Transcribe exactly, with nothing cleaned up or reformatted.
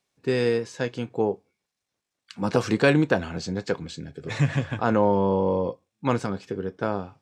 で、最近こう、また振り返りみたいな話になっちゃうかもしれないけど、あの、マヌさんが来てくれた、